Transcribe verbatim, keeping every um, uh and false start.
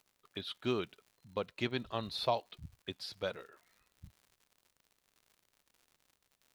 is good, but given unsalt it's better.